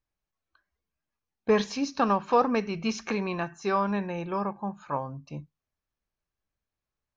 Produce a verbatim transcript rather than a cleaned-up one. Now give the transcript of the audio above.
Persistono forme di discriminazione nei loro confronti.